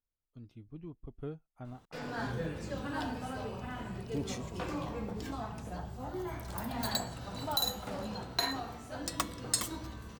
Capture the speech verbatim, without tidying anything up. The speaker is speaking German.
und die Voodoo-Puppe Anna.